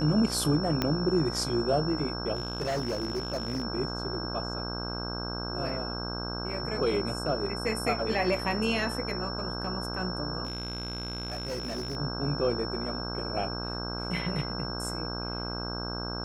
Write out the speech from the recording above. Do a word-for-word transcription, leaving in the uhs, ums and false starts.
no me suena nombre de ciudad de, de Australia directamente, eso es lo que pasa. Bueno, ah, yo creo bueno, que está bien, es ese, está la bien. lejanía hace que no conozcamos tanto, ¿no? En algún punto le teníamos que errar. Sí.